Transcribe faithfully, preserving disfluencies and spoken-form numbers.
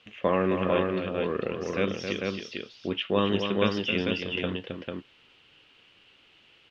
Fahrenheit or Celsius? Which one is the best unit of temp?